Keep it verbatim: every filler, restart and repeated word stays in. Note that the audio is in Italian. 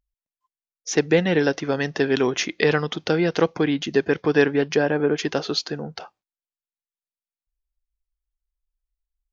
Sebbene relativamente veloci, erano tuttavia troppo rigide per poter viaggiare a velocità sostenuta.